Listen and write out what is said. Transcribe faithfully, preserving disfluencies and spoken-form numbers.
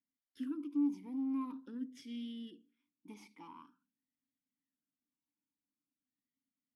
基本的に自分のお家でしか